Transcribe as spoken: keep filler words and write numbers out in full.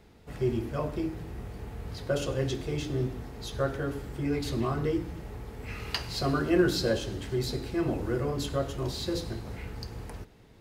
Katie Felke. Special Education Instructor Felix Amandi. Summer Intercession, Teresa Kimmel, Riddle Instructional Assistant.